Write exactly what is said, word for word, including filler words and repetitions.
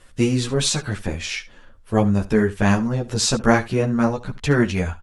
These were suckerfish from the third family of the Sabrachian Malacopterygii.